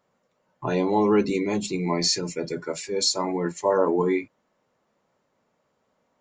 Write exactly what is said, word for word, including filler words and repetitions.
I am already imagining myself at a cafe somewhere far away.